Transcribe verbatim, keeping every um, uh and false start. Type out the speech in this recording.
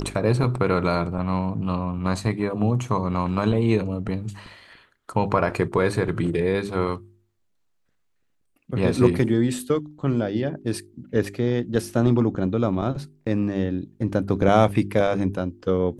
escuchar eso, pero la verdad no, no, no he seguido mucho, no, no he leído más bien, como para qué puede servir eso y Porque lo que así. yo he visto con la I A es, es que ya se están involucrándola más en el, en tanto gráficas, en tanto